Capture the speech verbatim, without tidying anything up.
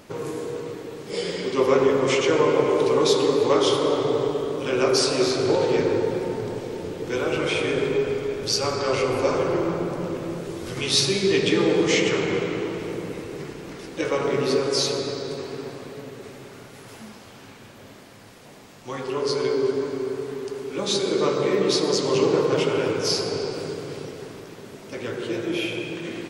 Budowanie Kościoła obok troski o własną relację z Bogiem wyraża się w zaangażowaniu w misyjne dzieło Kościoła, w ewangelizacji. Moi drodzy, losy Ewangelii są złożone w nasze ręce. Tak jak kiedyś